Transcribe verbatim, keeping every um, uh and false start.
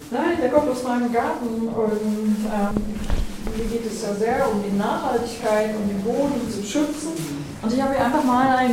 Nein, der kommt aus meinem Garten und ähm, mir geht es ja sehr um die Nachhaltigkeit und den Boden zu schützen. Und ich habe hier einfach mal ein